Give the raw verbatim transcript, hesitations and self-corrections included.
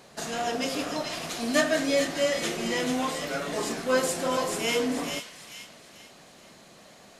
Ciudad de México, independiente, iremos, por supuesto, en